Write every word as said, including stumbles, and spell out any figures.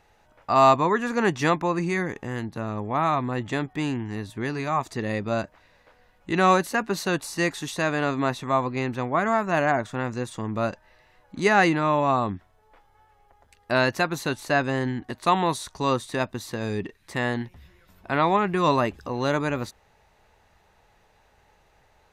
Uh, but we're just gonna jump over here, and, uh, wow, my jumping is really off today, but, you know, it's episode six or seven of my survival games, and why do I have that axe when I have this one? But, yeah, you know, um, uh, it's episode seven, it's almost close to episode ten, and I want to do, a, like, a little bit of a